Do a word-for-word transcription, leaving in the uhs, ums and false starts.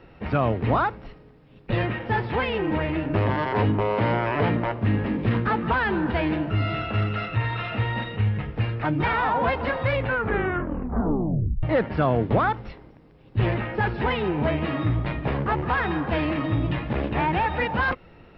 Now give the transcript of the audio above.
The what? It's a swing ring. A fun thing. And now it's your favorite room. It's a what? It's a swing ring. A fun thing. And everybody...